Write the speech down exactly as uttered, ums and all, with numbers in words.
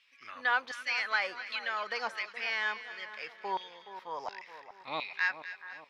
No, I'm just saying, like, you know, they gonna say Pam live a full, full life. Oh, I've, I've